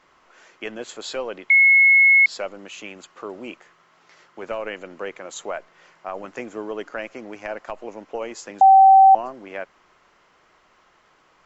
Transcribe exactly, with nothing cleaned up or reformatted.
In this facility, seven machines per week without even breaking a sweat. Uh, when things were really cranking, we had a couple of employees, things were long, we had